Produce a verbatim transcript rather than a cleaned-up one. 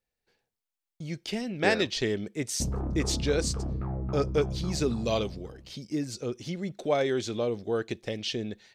You can manage yeah. him. It's it's just uh, uh, he's a lot of work. He is a, he requires a lot of work, attention,